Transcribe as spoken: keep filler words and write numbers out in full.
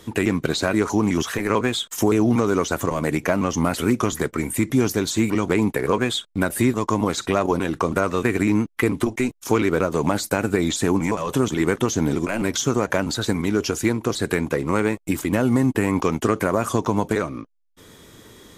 The empresario Junius G. Groves fue uno de los afroamericanos más ricos de principios del siglo veinte. Groves, nacido como esclavo en el condado de Greene, Kentucky, fue liberado más tarde y se unió a otros libertos en el gran éxodo a Kansas en mil ochocientos setenta y nueve, y finalmente encontró trabajo como peón.